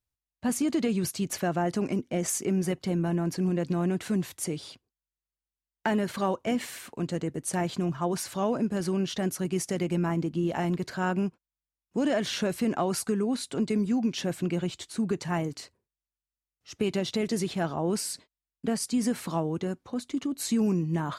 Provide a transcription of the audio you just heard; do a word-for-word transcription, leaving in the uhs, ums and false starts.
passierte der Justizverwaltung in S im September neunzehnhundertneunundfünfzig. Eine Frau F, unter der Bezeichnung Hausfrau im Personenstandsregister der Gemeinde G eingetragen, wurde als Schöffin ausgelost und dem Jugendschöffengericht zugeteilt. Später stellte sich heraus, dass diese Frau der Prostitution nachging.